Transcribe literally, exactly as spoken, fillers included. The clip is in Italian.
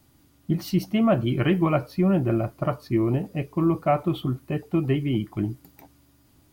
Il sistema di regolazione della trazione è collocato sul tetto dei veicoli.